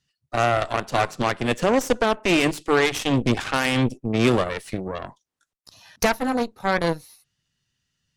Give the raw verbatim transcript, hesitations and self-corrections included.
uh, on Talks Machina. Tell us about the inspiration behind Mila, if you will. Definitely part of